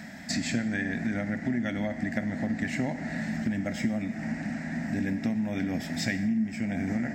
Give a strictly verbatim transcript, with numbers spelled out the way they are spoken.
canciller de, de la República lo va a explicar mejor que yo. Es una inversión del entorno de los seis mil millones de dólares.